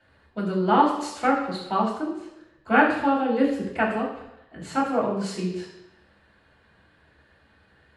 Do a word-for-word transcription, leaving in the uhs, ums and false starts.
When the last strap was fastened, grandfather lifted Cat up and sat her on the seat.